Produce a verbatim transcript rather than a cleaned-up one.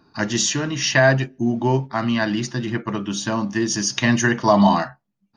Adicione Chad Hugo à minha lista de reprodução This is Kendrick Lamar.